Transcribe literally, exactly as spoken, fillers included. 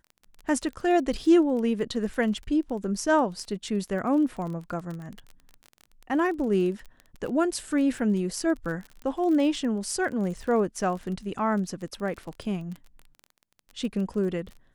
has declared that he will leave it to the French people themselves to choose their own form of government. And I believe that once free from the usurper, the whole nation will certainly throw itself into the arms of its rightful king." She concluded,